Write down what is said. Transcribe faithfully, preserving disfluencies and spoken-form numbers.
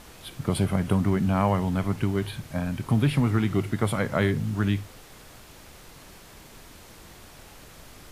It's because if I don't do it now, I will never do it. And the condition was really good because I, I really